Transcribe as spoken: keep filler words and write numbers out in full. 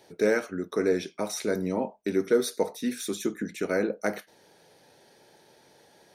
le collège Arslanian et le club sportif socio-culturel Akriga.